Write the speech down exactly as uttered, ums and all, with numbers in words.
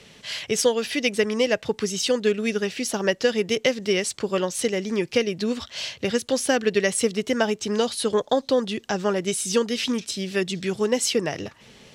Et son refus d'examiner la proposition de Louis Dreyfus, armateur et des F D S pour relancer la ligne Calais-Douvres. Les responsables de la C F D T Maritime Nord seront entendus avant la décision définitive du Bureau national.